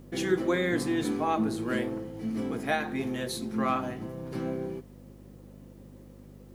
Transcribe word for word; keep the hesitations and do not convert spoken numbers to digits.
Richard wears his papa's ring with happiness and pride.